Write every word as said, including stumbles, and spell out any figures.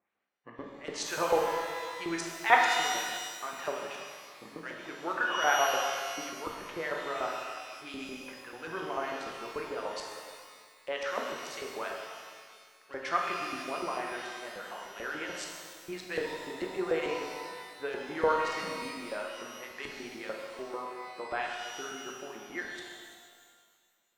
Mm-hmm. And so he was excellent on television. Mm-hmm. Right? He could work a crowd, he could work the camera, he could deliver lines like nobody else. And Trump is the same way. Right? Trump can do these one-liners and they're hilarious. He's been manipulating the New York City media and big media for the last thirty or forty years.